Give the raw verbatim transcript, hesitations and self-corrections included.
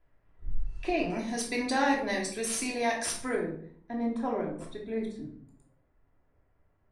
King has been diagnosed with celiac sprue, an intolerance to gluten.